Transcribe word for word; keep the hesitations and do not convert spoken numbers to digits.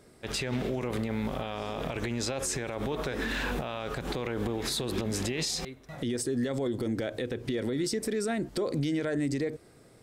Тем уровнем организации работы, который был создан здесь. Если для Вольфганга это первый визит в Рязань, то генеральный директор